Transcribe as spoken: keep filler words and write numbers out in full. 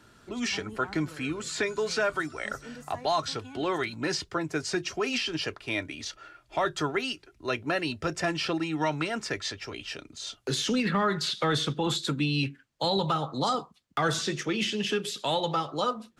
Solution for confused singles everywhere. A box of blurry, misprinted situationship candies. Hard to read, like many potentially romantic situations. Sweethearts are supposed to be all about love. Are situationships all about love?